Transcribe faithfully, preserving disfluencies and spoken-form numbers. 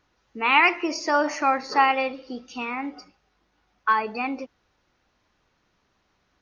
Marek is so short-sighted he can't identify